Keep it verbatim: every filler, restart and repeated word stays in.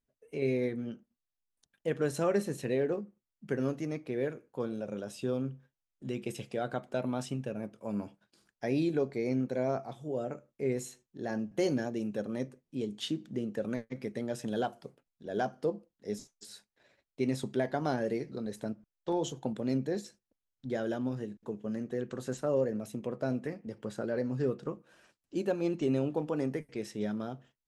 Em, el procesador es el cerebro, pero no tiene que ver con la relación de que si es que va a captar más internet o no. Ahí lo que entra a jugar es la antena de internet y el chip de internet que tengas en la laptop. La laptop es, tiene su placa madre, donde están todos sus componentes. Ya hablamos del componente del procesador, el más importante, después hablaremos de otro. Y también tiene un componente que se llama